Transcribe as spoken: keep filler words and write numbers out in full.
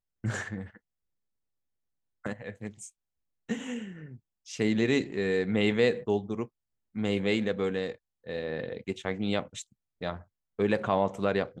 Evet. Şeyleri e, meyve doldurup meyveyle böyle e, geçen gün yapmıştık ya. Öyle kahvaltılar yapmıştık.